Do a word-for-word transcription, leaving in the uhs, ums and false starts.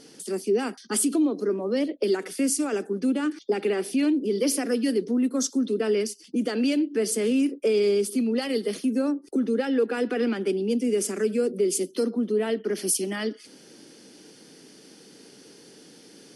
nuestra ciudad, así como promover el acceso a la cultura, la creación y el desarrollo de públicos culturales y también perseguir, eh, estimular el tejido cultural local para el mantenimiento y desarrollo del sector cultural profesional.